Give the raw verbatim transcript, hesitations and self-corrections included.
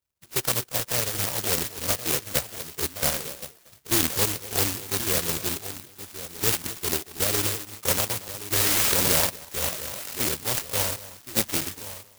se kannattaa käydä ihan avoimesti läpi, että Yle on tosiaan keskusteluväline, kanava, lehdistön ja siihen vastaa